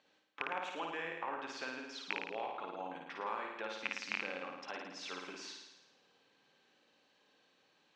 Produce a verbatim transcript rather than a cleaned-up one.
Perhaps one day our descendants will walk along a dry, dusty seabed on Titan's surface